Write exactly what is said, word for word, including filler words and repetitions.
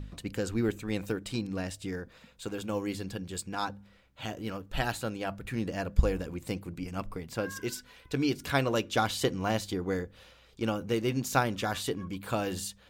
because we were three and thirteen last year, so there's no reason to just not ha- you know pass on the opportunity to add a player that we think would be an upgrade. So it's it's to me it's kind of like Josh Sitton last year, where you know they, they didn't sign Josh Sitton because